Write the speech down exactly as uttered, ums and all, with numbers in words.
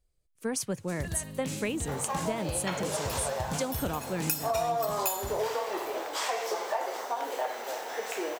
First with words, then phrases, then sentences. Don't put off learning that language.